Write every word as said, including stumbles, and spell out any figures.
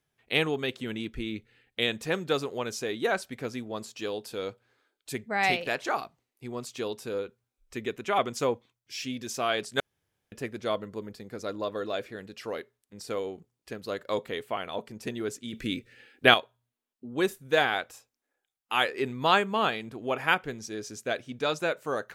and we'll make you an E P. And Tim doesn't want to say yes because he wants Jill to to right. take that job. He wants Jill to to get the job. And so she decides, no, I take the job in Bloomington because I love our life here in Detroit. And so Tim's like, okay, fine, I'll continue as E P. Now, with that, I in my mind, what happens is is that he does that for a